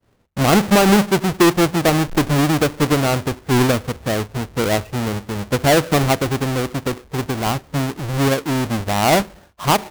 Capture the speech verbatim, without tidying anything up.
Manchmal müsste sich Beethoven damit begnügen, dass sogenannte Fehlerverzeichnisse erschienen sind. Das heißt, man hat also den Notentext so belassen, wie er eben war, hat